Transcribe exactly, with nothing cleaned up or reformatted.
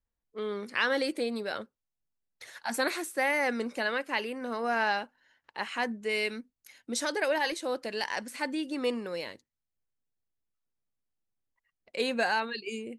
امم عمل ايه تاني بقى؟ اصل انا حاساه من كلامك عليه ان هو حد، مش هقدر اقول عليه شاطر لا، بس حد يجي منه يعني. ايه بقى؟ عمل ايه؟